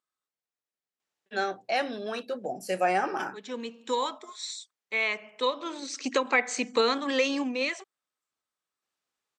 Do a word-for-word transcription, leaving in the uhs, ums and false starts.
Não, é muito bom, você vai amar. Ô, Dilmi, todos, é, todos os que estão participando leem o mesmo?